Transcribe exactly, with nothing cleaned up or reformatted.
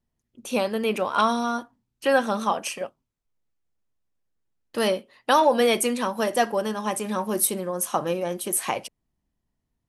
甜的那种啊，真的很好吃。对，然后我们也经常会在国内的话，经常会去那种草莓园去采摘。